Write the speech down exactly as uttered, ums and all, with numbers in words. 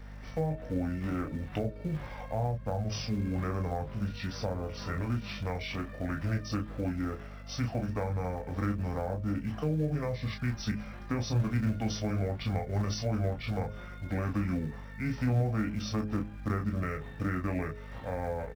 Kako je u toku, a tamo su Nevena Matović i Sanja Arsenović, naše koleginice koje svih ovih dana vredno rade i kao u ovi našoj špici, hteo sam da vidim to svojim očima, one svojim očima gledaju i filmove i sve te predivne predele